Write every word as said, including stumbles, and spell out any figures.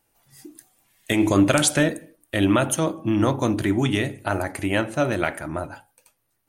En contraste, el macho no contribuye a la crianza de la camada.